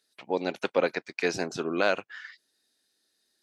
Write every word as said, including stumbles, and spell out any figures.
ponerte para que te quedes en el celular.